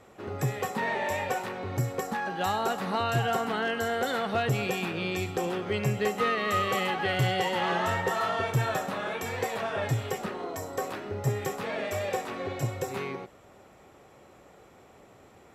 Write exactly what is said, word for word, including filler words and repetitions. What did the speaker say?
Radha Raman Hari Govind Jai Jai.